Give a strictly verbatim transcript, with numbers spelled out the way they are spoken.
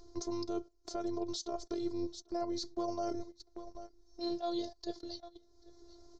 from the fairly modern stuff, but even now he's well known. Well known. Mm, oh yeah, definitely. Oh, yeah, definitely.